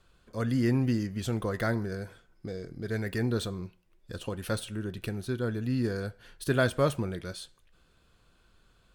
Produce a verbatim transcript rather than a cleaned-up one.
Og lige inden vi, vi sådan går i gang med, med, med den agenda, som jeg tror, de faste lytter, de kender til, der vil jeg lige uh, stille dig et spørgsmål, Niklas.